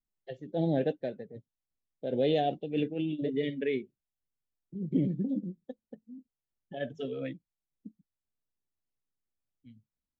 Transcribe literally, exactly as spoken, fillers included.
ऐसी तो हम हरकत करते थे। पर भाई आप तो बिल्कुल लेजेंडरी। हेड्स हो भाई। हम्म।